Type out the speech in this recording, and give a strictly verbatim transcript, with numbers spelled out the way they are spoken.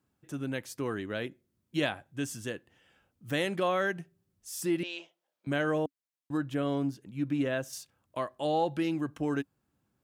To the next story, right? Yeah, this is it. Vanguard, Citi, Merrill, Edward Jones, and U B S are all being reported